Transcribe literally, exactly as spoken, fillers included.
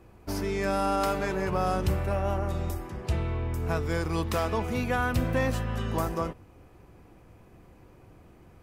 Me levanta, ha derrotado gigantes cuando